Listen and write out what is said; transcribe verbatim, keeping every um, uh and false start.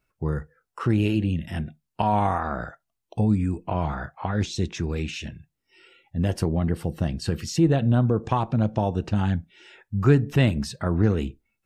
We're creating an our, O U R, our situation. And that's a wonderful thing. So if you see that number popping up all the time, good things are really